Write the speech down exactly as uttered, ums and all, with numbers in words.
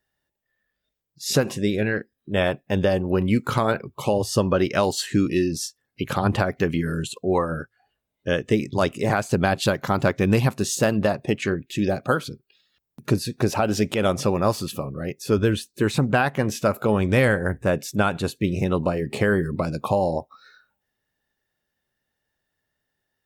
sent to the internet, and then when you con- call somebody else who is a contact of yours, or uh, they like it has to match that contact, and they have to send that picture to that person. Because because how does it get on someone else's phone, right? So there's there's some back end stuff going there that's not just being handled by your carrier by the call.